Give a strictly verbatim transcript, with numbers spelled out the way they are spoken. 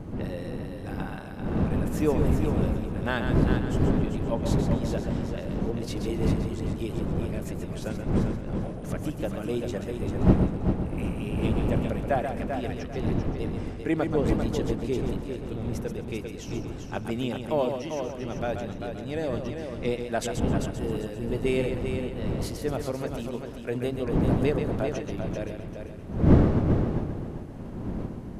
eh, la relazione, l'analisi di Fox Pisa, eh, come ci vede dietro, i ragazzi faticano a leggere e interpretare, capire ciò che legge. Prima cosa dice Becchetti, l'economista Becchetti, su Avvenire Oggi, sulla prima pagina di Avvenire Oggi, è la scuola, eh, rivedere il sistema formativo rendendolo davvero capace di aiutare